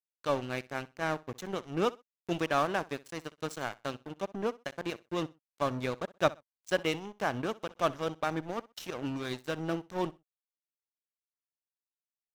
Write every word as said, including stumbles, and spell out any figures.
cầu ngày càng cao của chất lượng nước, cùng với đó là việc xây dựng cơ sở hạ tầng cung cấp nước tại các địa phương còn nhiều bất cập, dẫn đến cả nước vẫn còn hơn ba mươi mốt triệu người dân nông thôn